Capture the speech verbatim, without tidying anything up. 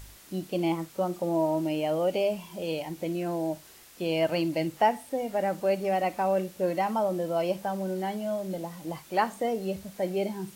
y quienes actúan como mediadores eh, han tenido que reinventarse para poder llevar a cabo el programa, donde todavía estamos en un año donde las, las clases y estos talleres han